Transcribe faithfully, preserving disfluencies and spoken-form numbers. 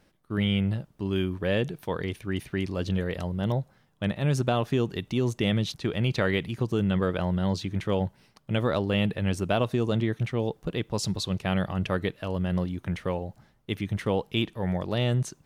green, blue, red for a three three legendary elemental. When it enters the battlefield, it deals damage to any target equal to the number of elementals you control. Whenever a land enters the battlefield under your control, put a plus one plus one counter on target elemental you control. If you control eight or more lands,